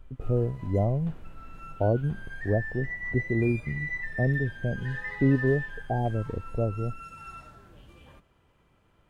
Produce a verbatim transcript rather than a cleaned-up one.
her young, ardent, reckless, disillusioned, under sentence, feverish, avid of pleasure.